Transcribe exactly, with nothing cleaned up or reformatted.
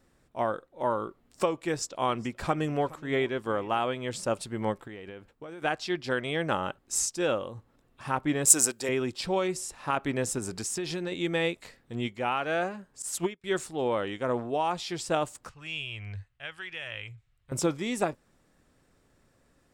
are are focused on becoming more creative or allowing yourself to be more creative, whether that's your journey or not, still, happiness is a daily choice. Happiness is a decision that you make, and you gotta sweep your floor. You gotta wash yourself clean every day. And so these, I